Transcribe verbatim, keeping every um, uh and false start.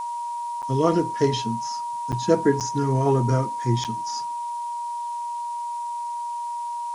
A lot of patience. The shepherds know all about patience.